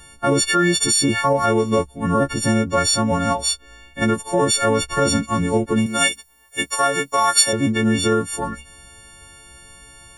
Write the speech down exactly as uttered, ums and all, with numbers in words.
I was curious to see how I would look when represented by someone else, and of course I was present on the opening night, a private box having been reserved for me.